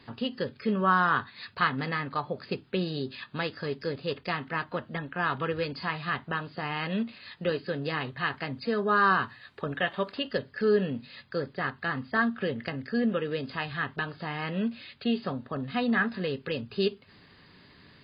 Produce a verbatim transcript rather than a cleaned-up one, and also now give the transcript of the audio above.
ที่เกิดขึ้นว่าผ่านมานานกว่าหกสิบปีไม่เคยเกิดเหตุการณ์ปรากฏดังกล่าวบริเวณชายหาดบางแสนโดยส่วนใหญ่พากันเชื่อว่าผลกระทบที่เกิดขึ้นเกิดจากการสร้างเขื่อนกันขึ้นบริเวณชายหาดบางแสนที่ส่งผลให้น้ำทะเลเปลี่ยนทิศ